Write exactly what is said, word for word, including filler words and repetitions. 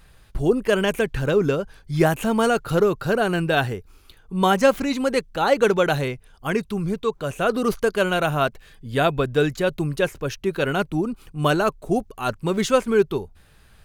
Phone करण्याचं ठरवलं याचा मला खरोखर आनंद आहे. माझ्या फ्रीजमध्ये काय गडबड आहे आणि तुम्ही तो कसा दुरुस्त करणार आहात याबद्दलच्या तुमच्या स्पष्टीकरणातून मला खूप आत्मविश्वास मिळतो.